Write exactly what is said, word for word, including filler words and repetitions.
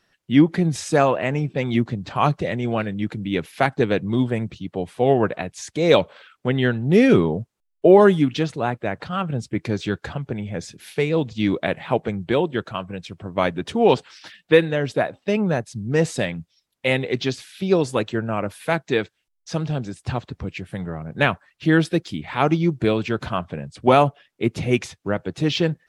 You can sell anything, you can talk to anyone, and you can be effective at moving people forward at scale. When you're new, or you just lack that confidence because your company has failed you at helping build your confidence or provide the tools, then there's that thing that's missing, and it just feels like you're not effective. Sometimes it's tough to put your finger on it. Now, here's the key. How do you build your confidence? Well, it takes repetition